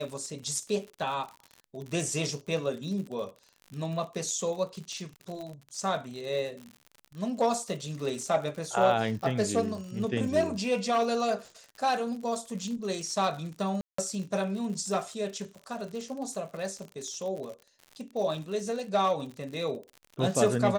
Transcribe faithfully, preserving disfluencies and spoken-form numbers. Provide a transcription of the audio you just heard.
você despertar o desejo pela língua numa pessoa que, tipo, sabe, é, não gosta de inglês, sabe? A pessoa, ah, entendi, a pessoa no, no primeiro dia de aula, ela, cara, eu não gosto de inglês, sabe? Então, assim, pra mim um desafio é, tipo, cara, deixa eu mostrar pra essa pessoa que, pô, inglês é legal, entendeu? Tô Antes eu ficava